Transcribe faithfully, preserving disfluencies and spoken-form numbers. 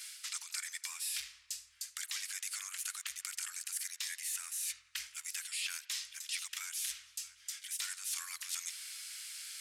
da contare i miei passi. Per quelli che dicono resta coi piedi per terra, le tasche ripiene di sassi. La vita che ho scelto, gli amici che ho perso, restare da solo la cosa mi...